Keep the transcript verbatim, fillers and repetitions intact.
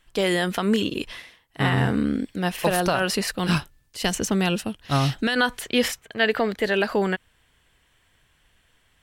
i en familj mm. um, med föräldrar Ofta. och syskon. Ja. Känns det som i alla fall. Ja. Men att just när det kommer till relationer